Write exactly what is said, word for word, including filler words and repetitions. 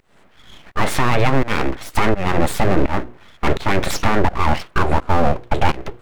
I saw a young man standing on the cylinder and trying to stand up out of the hole again.